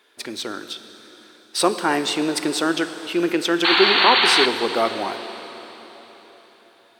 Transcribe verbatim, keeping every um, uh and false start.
concerns. Sometimes humans concerns are, human concerns are completely opposite of what God wants.